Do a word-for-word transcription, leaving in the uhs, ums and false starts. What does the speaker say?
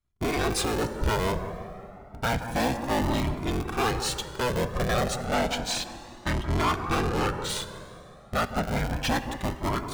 We answer with Paul, by faith only in Christ are we pronounced righteous, and not by works. Not that we reject good works,